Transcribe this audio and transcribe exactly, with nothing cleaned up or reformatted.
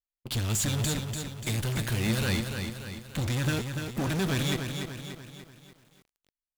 Gas cylinder ഏതാണ്ട് കഴിയാറായി. പുതിയത് ഉടനെ വരില്ലേ?